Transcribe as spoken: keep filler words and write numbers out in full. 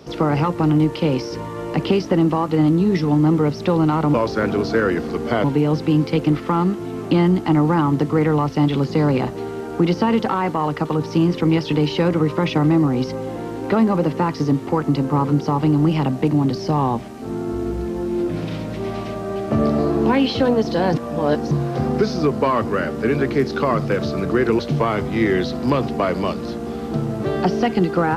For help on a new case. A case that involved an unusual number of stolen automobiles. Los Angeles area for the past. Automobiles being taken from, in, and around the greater Los Angeles area. We decided to eyeball a couple of scenes from yesterday's show to refresh our memories. Going over the facts is important in problem solving, and we had a big one to solve. Why are you showing this to us? What? This is a bar graph that indicates car thefts in the greater last five years, month by month. A second graph.